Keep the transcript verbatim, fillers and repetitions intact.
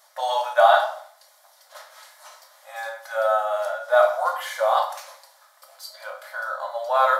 below the dial. And uh, that workshop, let's get up here on the ladder,